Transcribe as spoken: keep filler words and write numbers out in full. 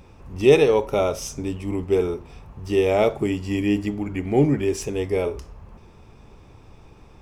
jeere Okas nde Diourbel jeeya koye jeereji ɓurɗi mawnude e Sénégal.